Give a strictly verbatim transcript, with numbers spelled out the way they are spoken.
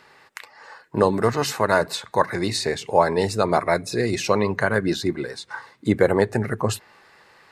Nombrosos forats, corredisses o anells d'amarratge hi són encara visibles i permeten reconstruir.